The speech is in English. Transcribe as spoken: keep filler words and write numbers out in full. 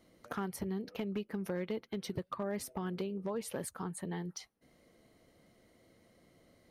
consonant can be converted into the corresponding voiceless consonant.